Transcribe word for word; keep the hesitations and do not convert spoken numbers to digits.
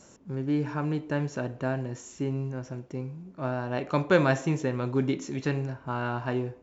maybe how many times I done a sin or something or like compare my sins and my good deeds which one uh higher